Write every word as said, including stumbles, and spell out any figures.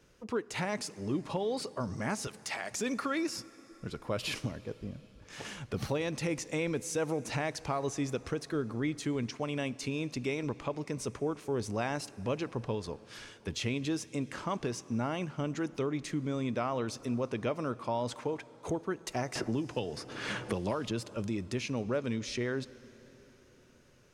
Corporate tax loopholes or massive tax increase? There's a question mark at the end. The plan takes aim at several tax policies that Pritzker agreed to in twenty nineteen to gain Republican support for his last budget proposal. The changes encompass nine hundred thirty-two million dollars in what the governor calls, quote, corporate tax loopholes, the largest of the additional revenue shares